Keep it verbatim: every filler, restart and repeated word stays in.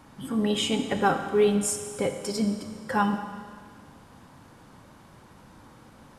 information about brains that didn't come